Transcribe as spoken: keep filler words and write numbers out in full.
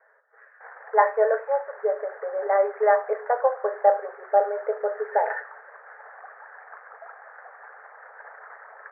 La geología subyacente de la isla está compuesta principalmente por pizarra.